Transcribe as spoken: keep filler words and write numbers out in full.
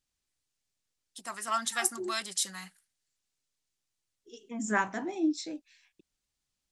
Que talvez ela não tivesse no budget, né? Exatamente.